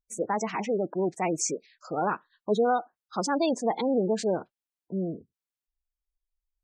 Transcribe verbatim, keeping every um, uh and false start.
次大家还是一个 group 在一起合了。我觉得好像这一次的 ending 就是，嗯，